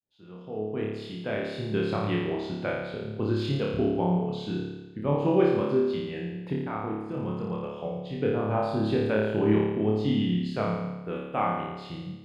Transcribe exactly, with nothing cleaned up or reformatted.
时候会期待新的商业模式诞生，或是新的曝光模式。比方说，为什么这几年 TikTok 会这么这么的红？基本上它是现在所有国际上的大明星